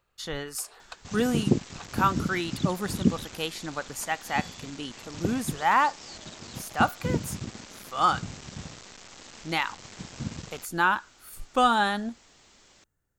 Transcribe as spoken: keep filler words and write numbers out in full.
is really concrete oversimplification of what the sex act can be. To lose that, stuff gets fun. Now, it's not fun